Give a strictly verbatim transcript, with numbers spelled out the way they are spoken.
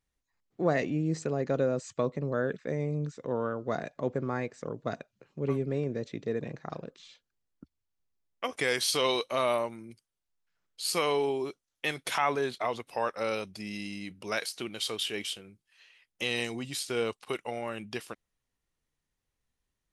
What, you used to, like, go to those spoken word things or what? Open mics or what? What do you mean that you did it in college? Okay, so um so in college I was a part of the Black Student Association and we used to put on different